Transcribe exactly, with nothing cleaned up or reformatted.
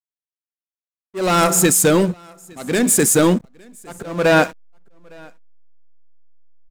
pela sessão, uma grande sessão da Câmara